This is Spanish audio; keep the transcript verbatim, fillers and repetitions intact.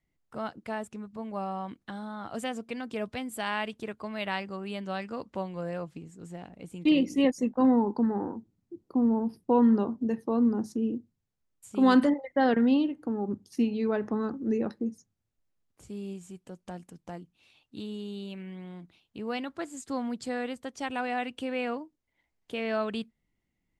co- Cada vez que me pongo a, a- o sea, eso que no quiero pensar y quiero comer algo, viendo algo, pongo The Office, o sea, es Sí, sí, increíble. así como, como, como fondo, de fondo, así. Como Sí, antes de irte a dormir, como sí, yo igual pongo The Office. sí, sí, total, total. Y, mm, y bueno, pues estuvo muy chévere esta charla, voy a ver qué veo, qué veo ahorita.